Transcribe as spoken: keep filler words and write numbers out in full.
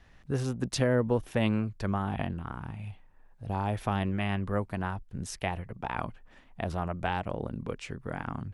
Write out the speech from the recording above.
This is the terrible thing to mine eye, that I find man broken up and scattered about, as on a battle and butcher ground.